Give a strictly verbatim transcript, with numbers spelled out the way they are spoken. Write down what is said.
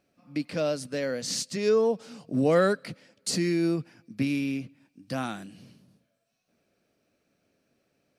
because there is still work to be done.